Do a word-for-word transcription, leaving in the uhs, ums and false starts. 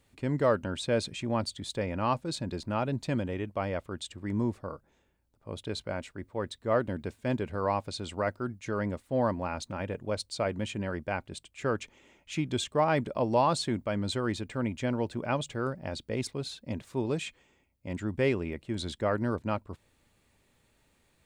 Kim Gardner says she wants to stay in office and is not intimidated by efforts to remove her. The Post-Dispatch reports Gardner defended her office's record during a forum last night at Westside Missionary Baptist Church. She described a lawsuit by Missouri's Attorney General to oust her as baseless and foolish. Andrew Bailey accuses Gardner of not performing